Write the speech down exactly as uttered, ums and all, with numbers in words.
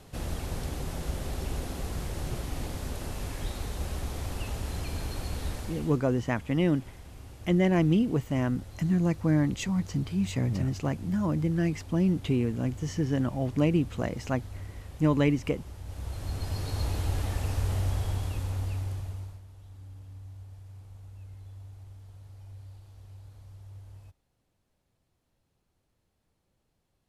We'll go this afternoon. And then I meet with them, and they're like wearing shorts and T-shirts, yeah. and it's like, no, didn't I explain it to you? Like, this is an old lady place. Like, the old ladies get...